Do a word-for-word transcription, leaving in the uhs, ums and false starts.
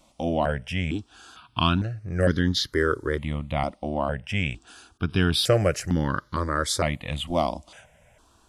org on northern spirit radio dot org. But there is so much more on our site as well.